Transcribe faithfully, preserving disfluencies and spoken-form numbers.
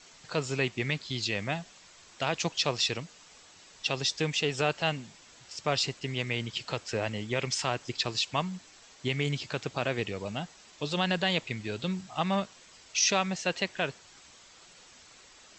hazırlayıp yemek yiyeceğime daha çok çalışırım. Çalıştığım şey zaten sipariş ettiğim yemeğin iki katı. Hani yarım saatlik çalışmam yemeğin iki katı para veriyor bana. O zaman neden yapayım diyordum. Ama şu an mesela tekrar